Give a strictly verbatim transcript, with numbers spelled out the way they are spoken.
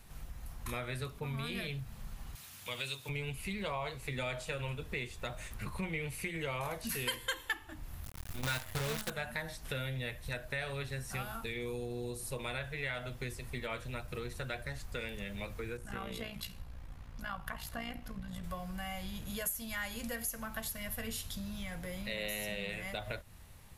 Uma vez eu comi... Olha. Uma vez eu comi um filhote. Filhote é o nome do peixe, tá? Eu comi um filhote na crosta da castanha. Que até hoje, assim, ah. eu sou maravilhado com esse filhote na crosta da castanha. Uma coisa assim... Não, gente... Não, castanha é tudo de bom, né? E, e assim, aí deve ser uma castanha fresquinha, bem é, assim, né? Dá pra